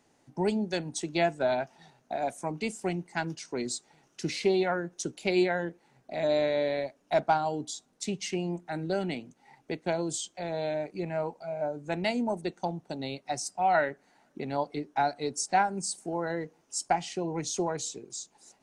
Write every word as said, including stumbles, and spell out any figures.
bring them together uh, from different countries to share, to care uh, about teaching and learning. Because, uh, you know, uh, the name of the company, S R, you know, it, uh, it stands for Special Resources.